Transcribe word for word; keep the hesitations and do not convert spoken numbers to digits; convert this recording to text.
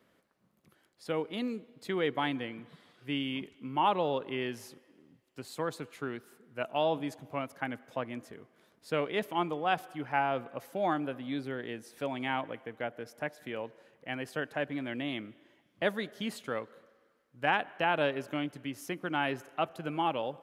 So in two-way binding, the model is the source of truth that all of these components kind of plug into. So if on the left you have a form that the user is filling out, like they've got this text field, and they start typing in their name, every keystroke, that data is going to be synchronized up to the model,